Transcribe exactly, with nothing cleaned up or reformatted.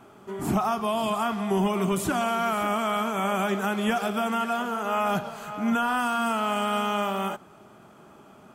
فأبى عمه الحسين أن يأذن له.